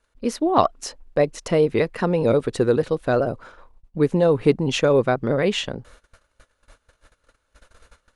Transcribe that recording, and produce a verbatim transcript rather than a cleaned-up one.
"Is what?" begged Tavia, coming over to the little fellow with no hidden show of admiration.